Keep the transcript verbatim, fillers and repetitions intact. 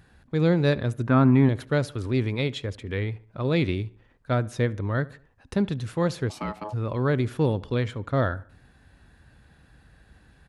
We learned that as the Dawn Noon Express was leaving H yesterday, a lady, God save the mark, attempted to force herself into the already full palatial car.